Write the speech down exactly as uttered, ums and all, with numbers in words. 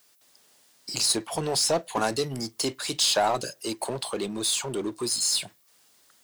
Il se prononça pour l'indemnité Pritchard et contre les motions de l'opposition.